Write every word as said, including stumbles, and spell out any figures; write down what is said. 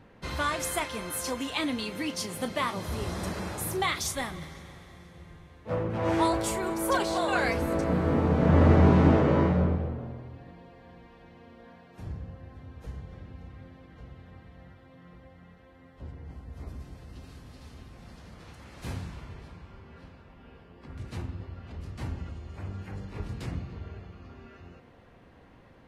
Five seconds till the enemy reaches the battlefield. Smash them! All troops push first!